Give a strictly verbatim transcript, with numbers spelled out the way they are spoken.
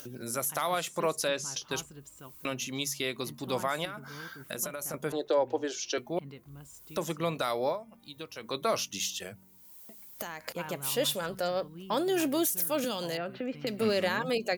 zastałaś proces, też ci misję jego zbudowania. Zaraz nam pewnie to opowiesz w szczegółach, jak to wyglądało i do czego doszliście. Tak, jak ja przyszłam, to on już był stworzony. Oczywiście były ramy i tak